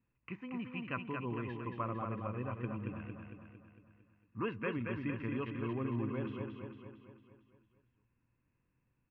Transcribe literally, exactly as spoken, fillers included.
¿Qué significa todo esto para la verdadera feminidad? No es débil decir que Dios creó el universo.